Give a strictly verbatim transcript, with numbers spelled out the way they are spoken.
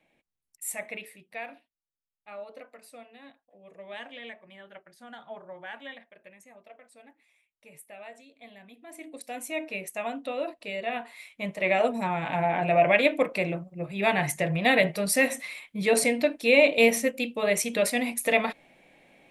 sacrificar a otra persona o robarle la comida a otra persona o robarle las pertenencias a otra persona que estaba allí en la misma circunstancia que estaban todos, que era entregados a, a- a la barbarie porque los, los iban a exterminar. Entonces, yo siento que ese tipo de situaciones extremas